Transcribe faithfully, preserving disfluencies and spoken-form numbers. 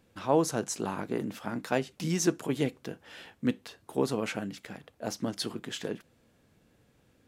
Haushaltslage in Frankreich diese Projekte mit großer Wahrscheinlichkeit erstmal zurückgestellt.